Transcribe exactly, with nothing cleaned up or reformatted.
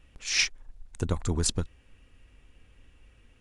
"Shh," the doctor whispered.